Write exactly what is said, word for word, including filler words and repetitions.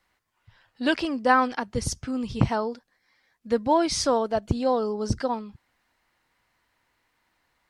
Looking down at the spoon he held, the boy saw that the oil was gone.